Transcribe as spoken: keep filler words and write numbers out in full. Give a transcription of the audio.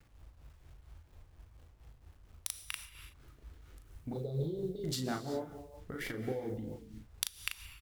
Buroni bi gyina hɔ rehwɛ bɔɔlo bi.